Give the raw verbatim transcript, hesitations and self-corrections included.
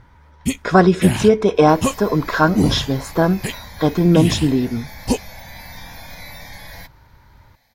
Qualifizierte Ärzte und Krankenschwestern retten Menschenleben.